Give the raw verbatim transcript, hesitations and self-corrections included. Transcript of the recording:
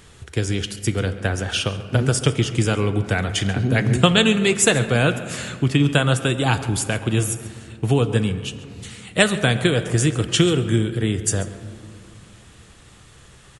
kezést cigarettázással. Tehát ezt csak is kizárólag utána csinálták. De a menün még szerepelt, úgyhogy utána azt egy áthúzták, hogy ez volt, de nincs. Ezután következik a csörgő réce.